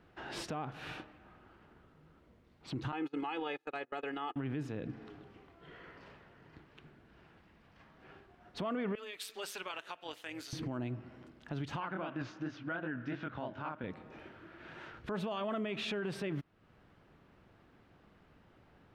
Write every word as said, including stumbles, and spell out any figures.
stuff. Some times in my life that I'd rather not revisit. So I want to be really explicit about a couple of things this morning as we talk about this, this rather difficult topic. First of all, I want to make sure to say